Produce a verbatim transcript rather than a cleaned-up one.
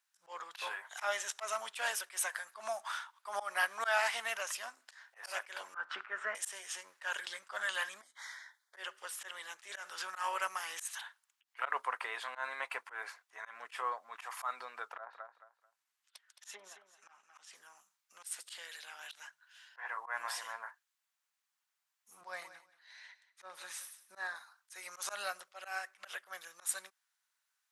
Boruto, sí. A veces pasa mucho eso, que sacan como, como una nueva generación. Exacto. Para que los más chiques se, se, se encarrilen con el anime, pero pues terminan tirándose una obra maestra. Claro, porque es un anime que pues tiene mucho mucho fandom detrás. Sí, no, sí, no, no, sí, no, no está chévere, la verdad. Pero bueno, no sé. Jimena. Bueno, entonces, nada, seguimos hablando para que me recomiendes más anime.